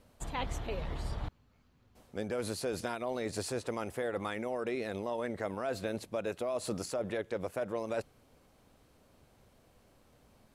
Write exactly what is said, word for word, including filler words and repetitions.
Taxpayers. Mendoza says not only is the system unfair to minority and low-income residents, but it's also the subject of a federal investigation.